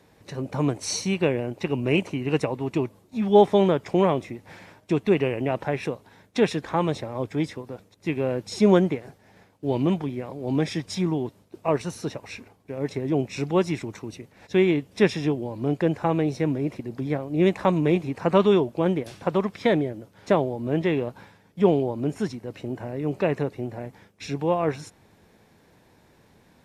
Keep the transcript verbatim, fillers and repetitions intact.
他们七个人，这个媒体这个角度就一窝蜂的冲上去，就对着人家拍摄，这是他们想要追求的这个新闻点。我们不一样，我们是记录二十四小时，而且用直播技术出去，所以这是就我们跟他们一些媒体的不一样，因为他们媒体他他都有观点，他都是片面的。像我们这个用我们自己的平台，用盖特平台直播二十四。